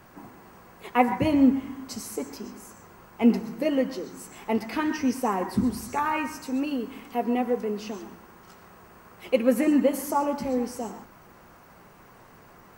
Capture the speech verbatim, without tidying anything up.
I've been to cities and villages and countrysides whose skies to me have never been shown. It was in this solitary cell